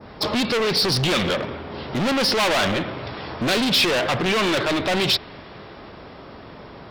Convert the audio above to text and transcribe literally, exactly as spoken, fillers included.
Воспитывается с гендером. Иными словами, наличие определенных анатомических